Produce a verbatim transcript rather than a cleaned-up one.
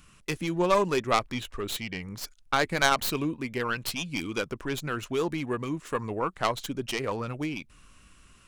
If you will only drop these proceedings, I can absolutely guarantee you that the prisoners will be removed from the workhouse to the jail in a week.